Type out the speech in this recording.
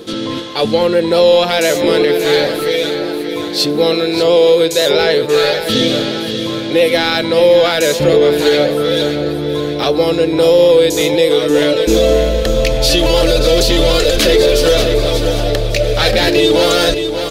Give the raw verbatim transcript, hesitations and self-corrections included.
I wanna know how that money feel. She wanna know if that life real. Nigga, I know how that struggle feel. I wanna know if these niggas real. She wanna go, she wanna take a trip. I got these ones.